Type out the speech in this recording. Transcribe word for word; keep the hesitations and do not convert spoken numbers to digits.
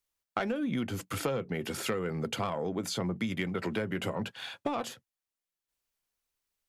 I know you'd have preferred me to throw in the towel with some obedient little debutante, but